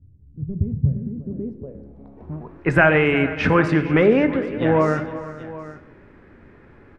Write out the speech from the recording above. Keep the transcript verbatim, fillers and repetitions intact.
There's no bass player. There's no bass player. Is that a choice you've made, yes. or?